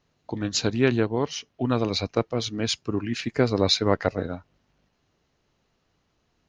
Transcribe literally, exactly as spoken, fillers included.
Començaria llavors una de les etapes més prolífiques de la seva carrera.